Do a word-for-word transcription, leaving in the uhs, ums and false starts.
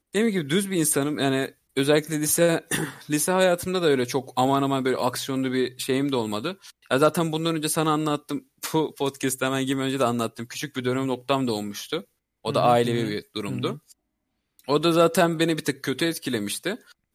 Benim gibi düz bir insanım. Yani özellikle lise lise hayatımda da öyle çok aman aman böyle aksiyonlu bir şeyim de olmadı. Ya zaten bundan önce sana anlattım. Bu podcast'te hemen gibi önce de anlattım. Küçük bir dönüm noktam da olmuştu. O da Hı-hı. ailevi bir durumdu. Hı-hı. O da zaten beni bir tık kötü etkilemişti.